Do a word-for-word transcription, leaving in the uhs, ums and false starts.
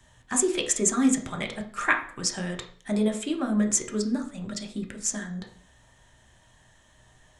As he fixed his eyes upon it, a crack was heard, and in a few moments it was nothing but a heap of sand.